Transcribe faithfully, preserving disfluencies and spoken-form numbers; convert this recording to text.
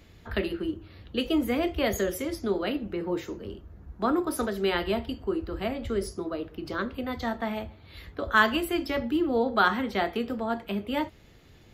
खड़ी हुई, लेकिन जहर के असर से स्नो वाइट बेहोश हो गई। बोनो को समझ में आ गया कि कोई तो है जो स्नो वाइट की जान लेना चाहता है। तो आगे से जब भी वो बाहर जाते तो बहुत एहतियात